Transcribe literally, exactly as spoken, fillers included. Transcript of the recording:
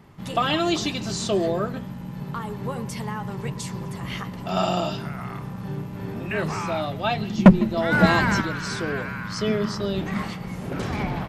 Get Finally, she gets a sword. I won't allow the ritual to happen. Ugh. Never. Uh, why did you need all that to get a sword? Seriously?